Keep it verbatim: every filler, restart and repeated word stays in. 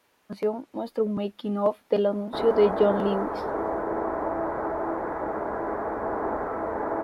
A continuación muestra un making of del anuncio de John Lewis.